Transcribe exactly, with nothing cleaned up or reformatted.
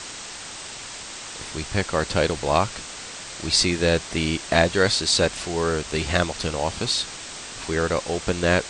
if we pick our title block, we see that the address is set for the Hamilton office. If we were to open that